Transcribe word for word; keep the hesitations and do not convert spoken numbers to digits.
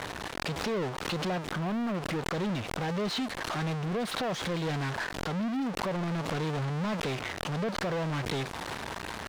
કે તેઓ કેટલાક ડ્રોનનો ઉપયોગ કરીને પ્રાદેશિક અને દૂરસ્થ ઓસ્ટ્રેલિયાના તબીબી ઉપકરણોના પરિવહન માટે મદદ કરવા માટે